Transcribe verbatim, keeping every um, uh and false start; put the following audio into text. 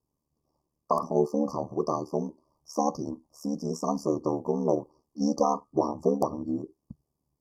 八號風球好大風，沙田獅子山隧道公路依家橫風橫雨。